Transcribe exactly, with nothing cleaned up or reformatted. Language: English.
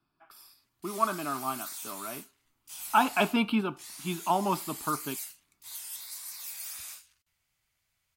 We want him in our lineup still, right? I, I think he's a he's almost the perfect